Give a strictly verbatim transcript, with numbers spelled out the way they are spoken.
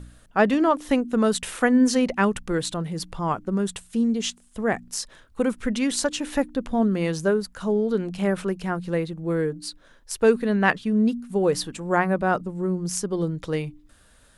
I do not think the most frenzied outburst on his part, the most fiendish threats, could have produced such effect upon me as those cold and carefully calculated words, spoken in that unique voice which rang about the room sibilantly.